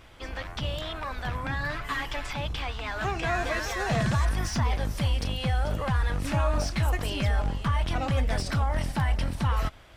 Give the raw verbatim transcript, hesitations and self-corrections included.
In the game on the run, I can take a yellow gun. Life inside the video, running from Scorpio. I can beat the score if I can follow.